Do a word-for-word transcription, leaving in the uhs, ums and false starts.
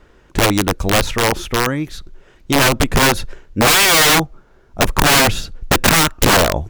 tell you the cholesterol stories, you know, because now, of course, the cocktail